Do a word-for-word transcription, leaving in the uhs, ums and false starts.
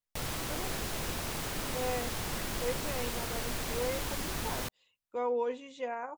É, pois é, e na manicure é complicado. Igual hoje já